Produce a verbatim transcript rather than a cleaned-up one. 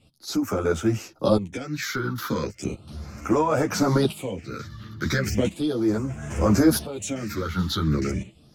Zuverlässig und ganz schön forte. Chlorhexamid forte. Bekämpft Bakterien und hilft bei Zahnfleischentzündungen.